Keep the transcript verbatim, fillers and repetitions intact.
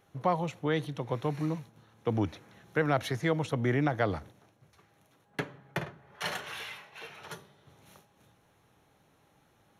Ο πάχος που έχει το κοτόπουλο, το μπούτι. Πρέπει να ψηθεί όμως τον πυρήνα καλά.